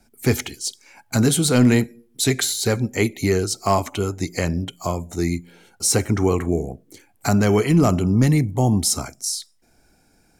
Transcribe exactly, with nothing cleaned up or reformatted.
fifties. And this was only six, seven, eight years after the end of the Second World War. And there were in London many bomb sites.